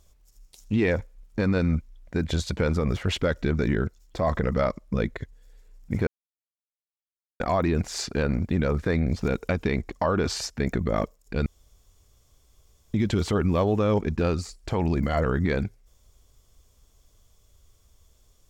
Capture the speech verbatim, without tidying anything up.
Yeah. And then it just depends on the perspective that you're talking about, like, because the audience and, you know, things that I think artists think about. And you get to a certain level, though, it does totally matter again.